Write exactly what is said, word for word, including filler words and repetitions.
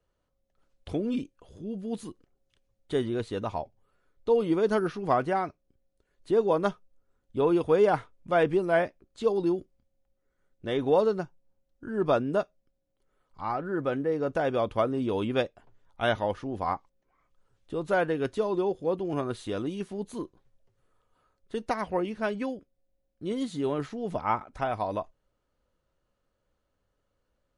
同意胡不字，这几个写得好，都以为他是书法家呢。结果呢，有一回呀，外宾来交流，哪国的呢？日本的啊，日本这个代表团里有一位爱好书法，就在这个交流活动上呢写了一幅字。这大伙儿一看，哟，您喜欢书法，太好了。